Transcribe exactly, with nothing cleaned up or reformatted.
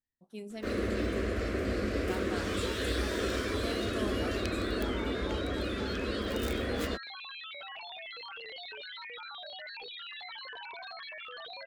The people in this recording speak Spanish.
quince minutos.